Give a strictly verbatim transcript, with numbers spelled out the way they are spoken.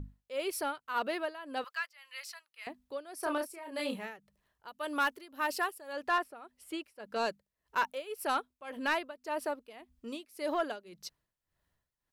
एहिसँ आबयवला नवका जेनरेशनकेँ कोनो समस्या नहि होयत, अपन मातृभाषा सरलतासँ सीखि सकत आ एहिसँ पढ़नाय बच्चासबकेँ नीक सेहो लगैत छै।